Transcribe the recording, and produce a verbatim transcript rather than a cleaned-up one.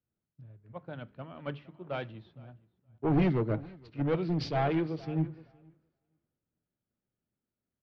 É bem bacana, porque é uma, uma dificuldade isso, né? Horrível, cara. Os primeiros ensaios, assim,